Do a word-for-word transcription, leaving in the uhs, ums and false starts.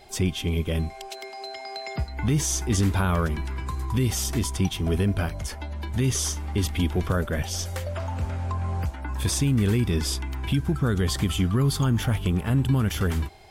teaching again. This is empowering. This is teaching with impact. This is Pupil Progress. For senior leaders, Pupil Progress gives you real-time tracking and monitoring